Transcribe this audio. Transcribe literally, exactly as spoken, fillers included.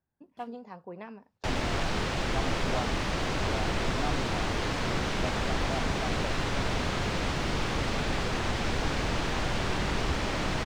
Trong những tháng cuối năm ạ. Trong những tháng